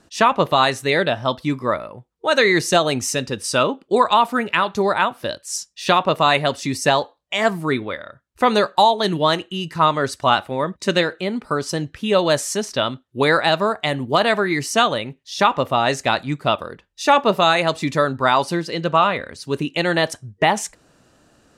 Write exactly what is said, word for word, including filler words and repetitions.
Shopify's there to help you grow. Whether you're selling scented soap or offering outdoor outfits, Shopify helps you sell everywhere. From their all-in-one e-commerce platform to their in-person P O S system, wherever and whatever you're selling, Shopify's got you covered. Shopify helps you turn browsers into buyers with the internet's best